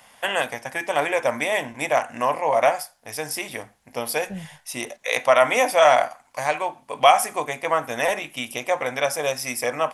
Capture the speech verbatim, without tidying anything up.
en la que está escrito en la Biblia también. Mira, no robarás, es sencillo. Entonces, Sí. si eh, para mí, o sea, es algo básico que hay que mantener y que, que hay que aprender a hacer, es decir, ser una